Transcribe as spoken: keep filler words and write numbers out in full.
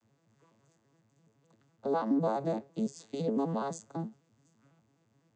ламбада из фильма маска